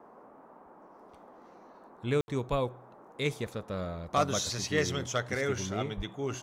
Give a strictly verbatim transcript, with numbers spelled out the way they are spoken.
Λέω ότι ο ΠΑΟΚ έχει αυτά τα... Πάντως, σε σχέση με τους ακραίους αμυντικούς